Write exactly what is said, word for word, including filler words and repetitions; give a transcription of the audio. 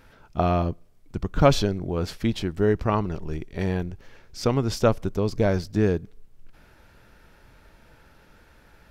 uh, the percussion was featured very prominently, and some of the stuff that those guys did